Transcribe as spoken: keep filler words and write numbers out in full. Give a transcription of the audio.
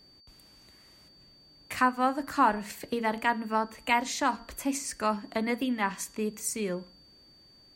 Cafodd y corff ei ddarganfod ger siop Tesco yn y ddinas ddydd Sul.